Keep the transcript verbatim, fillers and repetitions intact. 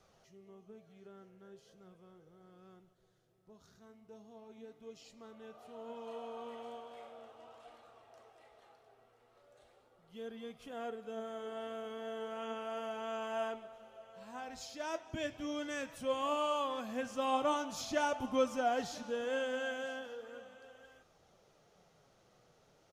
جونو بگیرن نشنون با خنده های دشمن تو گریه کردم هر شب بدون تو هزاران شب گذشته